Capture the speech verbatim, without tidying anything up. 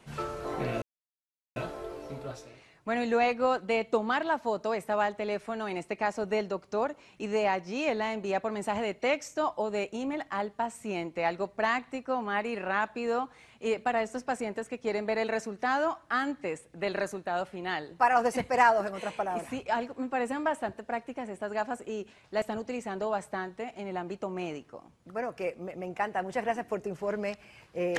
Un placer. Bueno, y luego de tomar la foto, esta va al teléfono, en este caso del doctor, y de allí él la envía por mensaje de texto o de email al paciente. Algo práctico, Mari, rápido, eh, para estos pacientes que quieren ver el resultado antes del resultado final. Para los desesperados, en otras palabras. Sí, algo, me parecen bastante prácticas estas gafas y la están utilizando bastante en el ámbito médico. Bueno, que me, me encanta. Muchas gracias por tu informe. Eh,